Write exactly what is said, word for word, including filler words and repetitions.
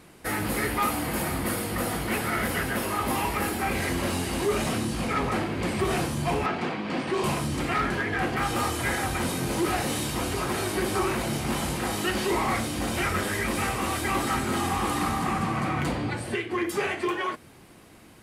I seek revenge on your